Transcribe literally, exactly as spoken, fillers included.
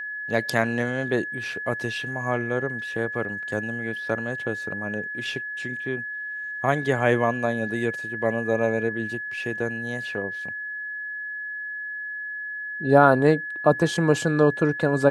Ya kendimi bir üş ateşimi harlarım, bir şey yaparım. Kendimi göstermeye çalışırım. Hani ışık, çünkü hangi hayvandan ya da yırtıcı bana zarar verebilecek bir şeyden niye şey olsun? Yani ateşin başında otururken